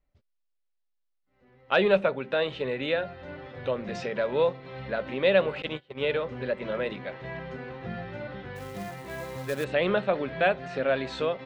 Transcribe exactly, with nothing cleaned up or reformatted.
Hay una facultad de ingeniería donde se graduó la primera mujer ingeniero de Latinoamérica. Desde esa misma facultad se realizó